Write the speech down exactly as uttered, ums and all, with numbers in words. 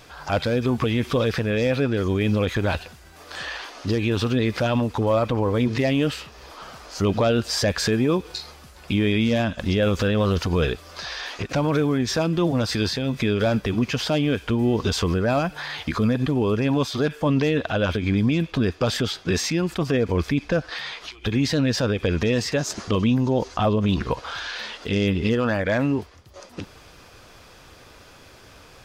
a través de un proyecto F N D R del gobierno regional, ya que nosotros necesitábamos un comodato por veinte años, lo cual se accedió y hoy día ya lo tenemos en nuestro poder. Estamos regularizando una situación que durante muchos años estuvo desordenada y con esto podremos responder a los requerimientos de espacios de cientos de deportistas que utilizan esas dependencias domingo a domingo. Eh, era una gran